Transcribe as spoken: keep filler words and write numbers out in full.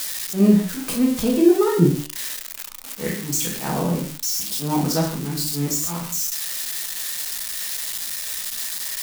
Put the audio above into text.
then who can have taken the money? There, Mister Calloway, seeking what was uppermost in his thoughts.